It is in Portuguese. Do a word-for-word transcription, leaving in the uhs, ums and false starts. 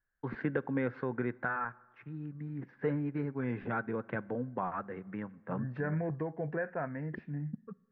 O Cida começou a gritar, time sem vergonha, já deu aqui a bombada, arrebentando Já tudo. mudou completamente, né?